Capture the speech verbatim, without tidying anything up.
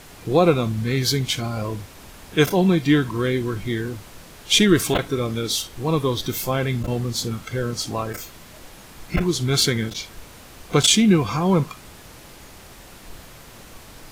What an amazing child! If only dear Gray were here. She reflected on this, one of those defining moments in a parent's life. He was missing it, but she knew how imp-